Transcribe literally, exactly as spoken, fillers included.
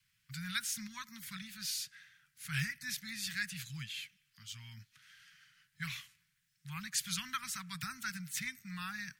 Und in den letzten Monaten verlief es verhältnismäßig relativ ruhig. Also, ja, war nichts Besonderes, aber dann seit dem zehnten Mai